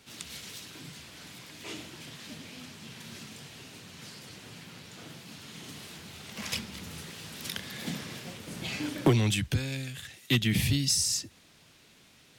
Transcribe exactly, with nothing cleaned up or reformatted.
Au nom du Père et du Fils